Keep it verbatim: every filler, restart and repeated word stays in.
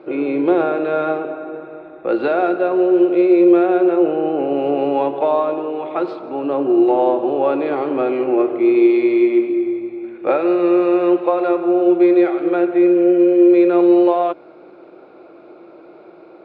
إيمانا فزادهم إيمانا وقالوا حسبنا الله ونعم الوكيل فانقلبوا بنعمة من الله